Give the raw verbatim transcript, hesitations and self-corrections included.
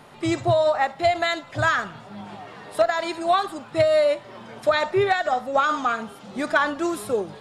people a payment plan so that if you want to pay for a period of one month, you can do so.